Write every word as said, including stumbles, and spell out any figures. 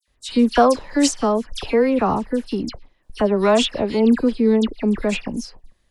She felt herself carried off her feet by the rush of incoherent impressions.